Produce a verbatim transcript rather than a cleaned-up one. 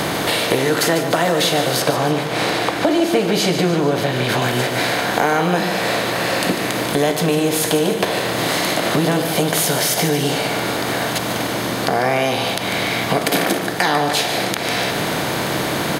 It looks like BioShadow's gone. What do you think we should do to everyone? Um, let me escape? We don't think so, Stewie. Alright. Ouch.